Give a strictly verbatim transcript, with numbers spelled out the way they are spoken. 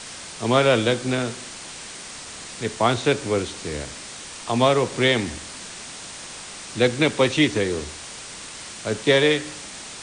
અમારા લગ્નને પાંસઠ વર્ષ થયા. અમારો પ્રેમ લગ્ન પછી થયો. અત્યારે